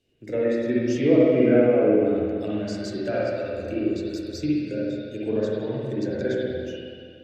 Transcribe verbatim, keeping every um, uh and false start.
Redistribució equilibrada de l'alumnat amb necessitats educatives específiques li correspon fins a tres punts.